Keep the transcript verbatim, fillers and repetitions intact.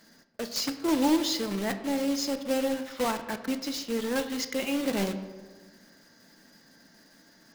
It sikehûs sil net mear ynset wurde foar akute chirurgyske yngrepen.